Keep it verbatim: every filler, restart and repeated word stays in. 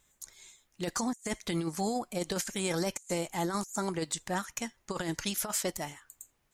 Le concept nouveau est d'offrir l'accès à l'ensemble du parc pour un prix forfaitaire.